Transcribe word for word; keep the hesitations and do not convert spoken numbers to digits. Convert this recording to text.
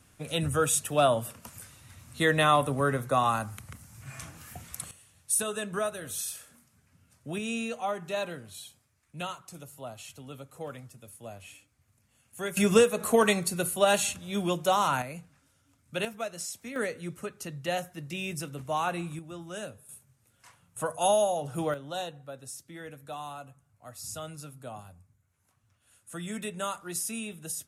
in verse twelve. Hear now the word of God. So then, brothers, we are debtors, not to the flesh, to live according to the flesh. For if you live according to the flesh, you will die. But if by the Spirit you put to death the deeds of the body, you will live. For all who are led by the Spirit of God are sons of God. For you did not receive the Spirit